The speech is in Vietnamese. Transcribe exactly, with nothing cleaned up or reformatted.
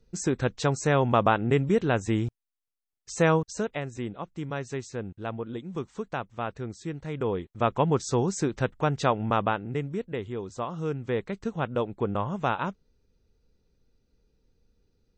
Sự thật trong S E O mà bạn nên biết là gì? S E O, Search Engine Optimization, là một lĩnh vực phức tạp và thường xuyên thay đổi, và có một số sự thật quan trọng mà bạn nên biết để hiểu rõ hơn về cách thức hoạt động của nó và áp